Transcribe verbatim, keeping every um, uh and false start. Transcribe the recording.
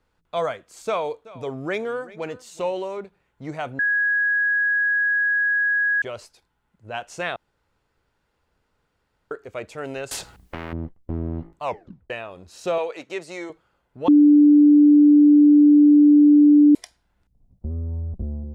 All right, so the ringer, when it's soloed, you have just that sound. If I turn this up, down, so it gives you one.